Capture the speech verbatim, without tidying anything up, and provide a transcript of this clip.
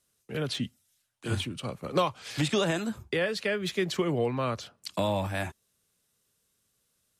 Eller ti. Eller tyve, tredive, fyrre. Nå. Vi skal ud og handle. Ja, det skal vi. Vi skal en tur i Walmart. Åh, ja.